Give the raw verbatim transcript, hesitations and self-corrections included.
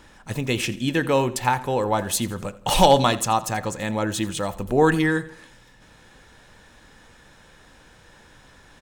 I think they should either go tackle or wide receiver, but all my top tackles and wide receivers are off the board here.